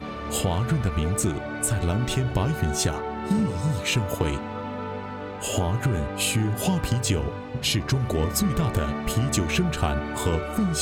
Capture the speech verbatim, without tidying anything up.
华润的名字在蓝天白云下熠熠生辉。华润雪花啤酒是中国最大的啤酒生产和分销